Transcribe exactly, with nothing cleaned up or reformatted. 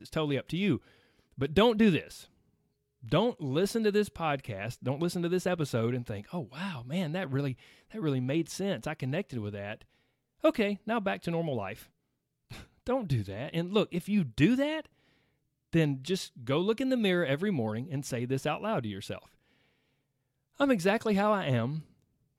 It's totally up to you. But don't do this. Don't listen to this podcast. Don't listen to this episode and think, oh, wow, man, that really, that really made sense. I connected with that. Okay, now back to normal life. Don't do that. And look, if you do that, then just go look in the mirror every morning and say this out loud to yourself. I'm exactly how I am